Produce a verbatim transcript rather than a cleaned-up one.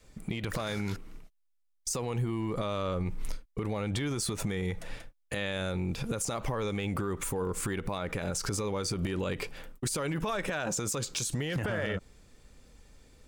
need to find someone who um, would want to do this with me. And that's not part of the main group for Free to Podcast, because otherwise it would be like, we start a new podcast. And it's like just me and Faye.